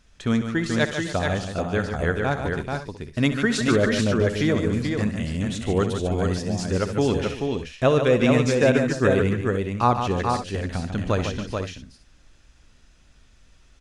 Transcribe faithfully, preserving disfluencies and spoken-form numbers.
to increase exercise of their higher faculties, and increase direction of their feelings and aims towards wise instead of foolish, elevating instead of degrading objects and contemplations.